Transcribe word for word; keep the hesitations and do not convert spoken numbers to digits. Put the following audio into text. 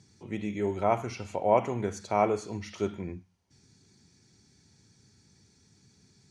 sowie die geografische Verortung des Tales umstritten.